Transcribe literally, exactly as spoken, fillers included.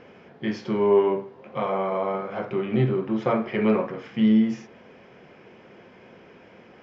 is to uh have to you need to do some payment of the fees